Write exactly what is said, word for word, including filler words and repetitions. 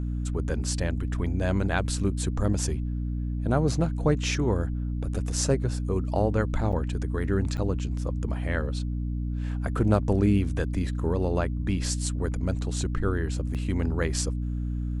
would then stand between them and absolute supremacy, and I was not quite sure but that the Sagoth owed all their power to the greater intelligence of the Mahars. I could not believe that these gorilla-like beasts were the mental superiors of the human race of